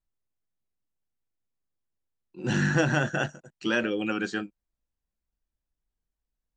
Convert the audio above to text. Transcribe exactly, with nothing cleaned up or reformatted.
Claro, una presión.